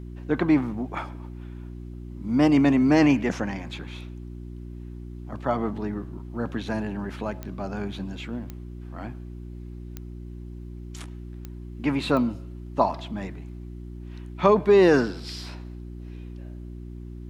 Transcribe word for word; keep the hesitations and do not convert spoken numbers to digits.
There could be many, many, many different answers are probably represented and reflected by those in this room, right? Give you some thoughts, maybe. Hope is